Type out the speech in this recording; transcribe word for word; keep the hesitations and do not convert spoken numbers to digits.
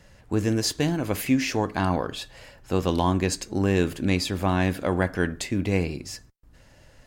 Within the span of a few short hours, though the longest lived may survive a record two days.